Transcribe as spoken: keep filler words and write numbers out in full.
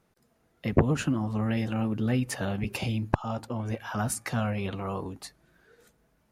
A portion of the railroad later became part of the Alaska Railroad.